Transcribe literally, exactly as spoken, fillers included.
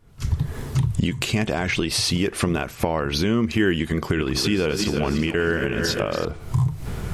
You can't actually see it from that far zoom. Here you can clearly see that it's one meter and it's uh,